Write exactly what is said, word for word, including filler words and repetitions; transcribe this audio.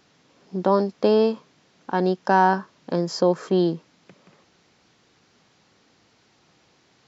Daunte Anika and Sophie